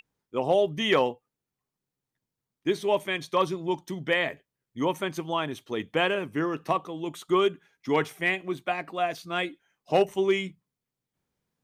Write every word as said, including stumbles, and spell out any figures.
the whole deal, this offense doesn't look too bad. The offensive line has played better. Vera Tucker looks good. George Fant was back last night. Hopefully,